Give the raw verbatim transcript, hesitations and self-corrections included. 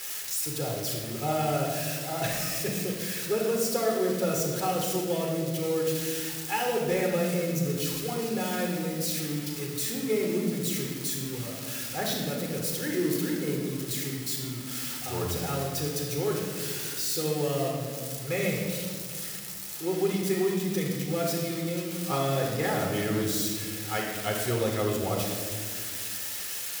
It's the job is for you. Uh, uh, let, let's start with uh, some college football news, George. Alabama ends the twenty-nine win streak and two-game losing streak to, uh, actually, I think that's three, it was three-game losing streak to, uh, to, to, to Georgia. So, uh, man, what, what do you think? What did you think? Did you watch any of the game? Uh, yeah, I mean, it was, I, I feel like I was watching